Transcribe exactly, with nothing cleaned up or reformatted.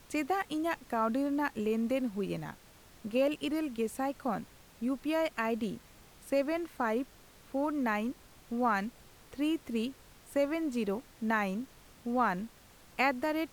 ᱪᱮᱫᱟᱜ ᱤᱧᱟᱜ ᱠᱟᱹᱣᱰᱤ ᱨᱮᱱᱟᱜ ᱞᱮᱱᱫᱮᱱ ᱦᱩᱭᱮᱱᱟ ᱜᱮᱞᱤᱨᱟᱹᱞ ᱜᱮᱥᱟᱭ ᱠᱷᱚᱱ UPI ID seven five four nine one three three seven zero nine one ᱮᱴᱫᱟᱨᱮᱴ